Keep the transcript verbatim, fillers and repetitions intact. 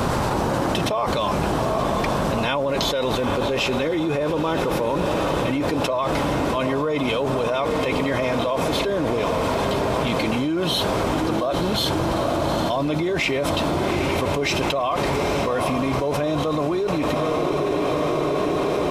to talk on. And now when it settles in position there, you have a microphone and you can talk on your radio without taking your hands off the steering wheel. You can use the buttons on the gear shift for push to talk, or if you need both hands on the wheel, you can